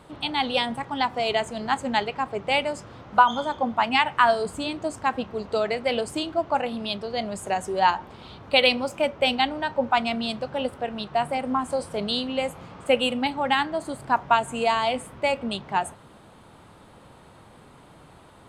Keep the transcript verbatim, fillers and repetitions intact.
En alianza con la Federación Nacional de Cafeteros, vamos a acompañar a doscientos caficultores de los cinco corregimientos de nuestra ciudad. Queremos que tengan un acompañamiento que les permita ser más sostenibles, seguir mejorando sus capacidades técnicas.